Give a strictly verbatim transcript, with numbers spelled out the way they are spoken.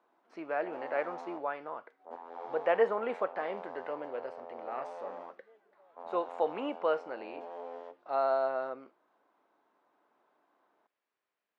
see value in it, I don't see why not. But that is only for time to determine whether something lasts or not. So for me personally, um,